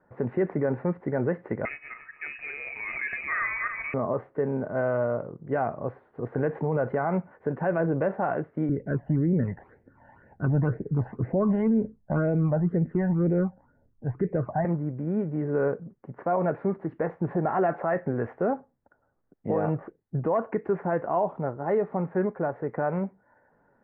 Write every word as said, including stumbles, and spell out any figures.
aus den vierzigern, fünfzigern, sechzigern. Aus den, äh, ja, aus, aus den letzten hundert Jahren sind teilweise besser als die, als die Remakes. Also das, das Vorgehen, ähm, was ich empfehlen würde, es gibt auf I M D B diese, die zweihundertfünfzig besten Filme aller Zeiten Liste. Ja. Und dort gibt es halt auch eine Reihe von Filmklassikern,